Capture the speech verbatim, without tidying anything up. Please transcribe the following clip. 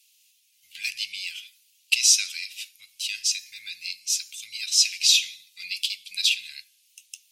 Vladimir Kesarev obtient cette même année sa première sélection en équipe nationale.